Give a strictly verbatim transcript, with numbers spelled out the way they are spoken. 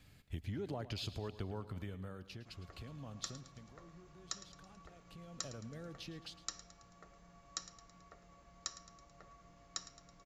If you would like to support the work of the Americhicks with Kim Monson and grow your business, contact Kim at Americhicks